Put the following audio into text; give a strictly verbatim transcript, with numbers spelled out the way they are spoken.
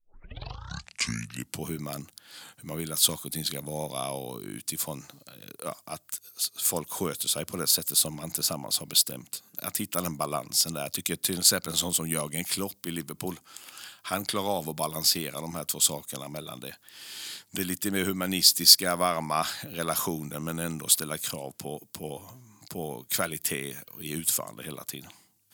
tydlig på hur man, hur man vill att saker och ting ska vara, och utifrån ja, att folk sköter sig på det sättet som man tillsammans har bestämt. Att hitta den balansen där. Jag tycker till exempel en sån som Jürgen Klopp i Liverpool, han klarar av att balansera de här två sakerna mellan det. Det är lite mer humanistiska, varma relationer, men ändå ställa krav på, på, på kvalitet i utförande hela tiden.